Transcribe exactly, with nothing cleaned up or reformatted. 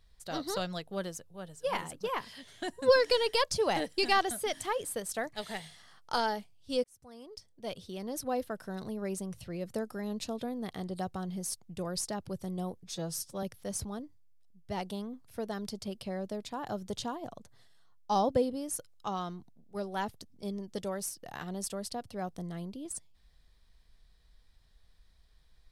stuff. Mm-hmm. So I'm like, what is it? What is it? Yeah, is it? yeah. We're going to get to it. You got to sit tight, sister. Okay. Uh, he explained that he and his wife are currently raising three of their grandchildren that ended up on his doorstep with a note just like this one, begging for them to take care of their child of the child. All babies um were left in the doors on his doorstep throughout the nineties.